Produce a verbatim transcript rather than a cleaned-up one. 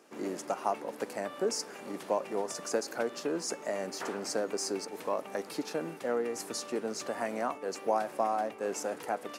is the hub of the campus. You've got your success coaches and student services. We've got a kitchen areas for students to hang out. There's Wi-Fi, there's a cafeteria.